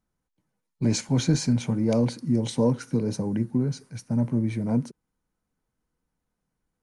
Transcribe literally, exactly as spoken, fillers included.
Les fosses sensorials i els solcs de les aurícules estan aprovisionats